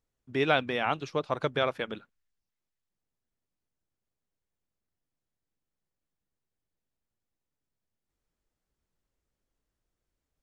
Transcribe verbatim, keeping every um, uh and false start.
بيلعب بي- عنده شويه حركات بيعرف يعملها.